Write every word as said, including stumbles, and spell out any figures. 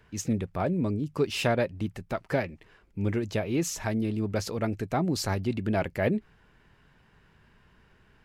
Isnin depan mengikut syarat ditetapkan. Menurut Jais, hanya lima belas orang tetamu sahaja dibenarkan